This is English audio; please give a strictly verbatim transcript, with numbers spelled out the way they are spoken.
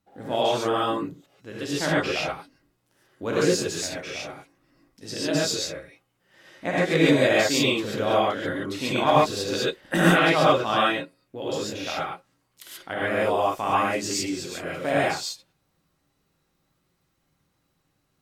revolves around the December shot. What is the December shot? Is it necessary? After giving the vaccine to a dog during a routine office visit, I tell the client what was in the shot. I rattle off five diseases rather fast.